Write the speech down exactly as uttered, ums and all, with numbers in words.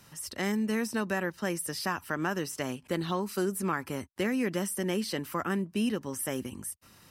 And there's no better place to shop for Mother's Day than Whole Foods Market. They're your destination for unbeatable savings.